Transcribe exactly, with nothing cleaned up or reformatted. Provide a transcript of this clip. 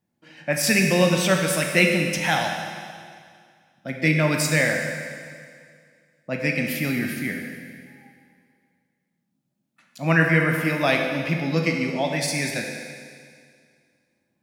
That's sitting below the surface, like they can tell. Like they know it's there. Like they can feel your fear. I wonder if you ever feel like when people look at you, all they see is that